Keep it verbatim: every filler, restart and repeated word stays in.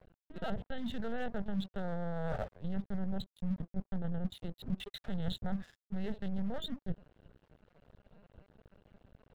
Да, что еще говорят о том, что если вы можете языку, надо научить, учить, конечно, но если не можете,